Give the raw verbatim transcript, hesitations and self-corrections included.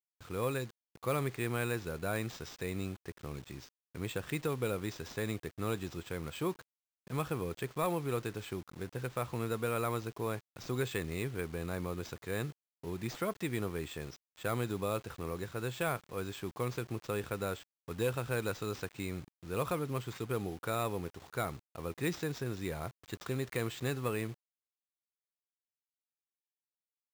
לאולד, כל המקרים האלה זה עדיין Sustaining Technologies. ומי שהכי טוב בלהביא Sustaining Technologies ראשיים לשוק, הם החברות שכבר מובילות את השוק, ותכף אנחנו נדבר על למה זה קורה. הסוג השני, ובעיניי מאוד מסקרן, הוא Disruptive Innovations, שם מדובר על טכנולוגיה חדשה, או איזשהו קונספט מוצרי חדש, או דרך אחרת לעשות עסקים. זה לא חייב להיות משהו סופר מורכב או מתוחכם, אבל קריסטנסן זיהה שצריכים להתקיים שני דברים